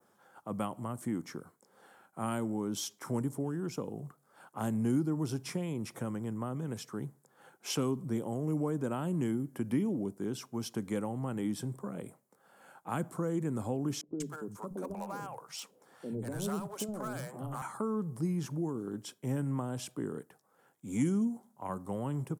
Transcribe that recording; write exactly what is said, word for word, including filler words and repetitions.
about my future. I was twenty-four years old. I knew there was a change coming in my ministry. So the only way that I knew to deal with this was to get on my knees and pray. I prayed in the Holy Spirit for a couple of hours. And as I was praying, I heard these words in my spirit. You are going to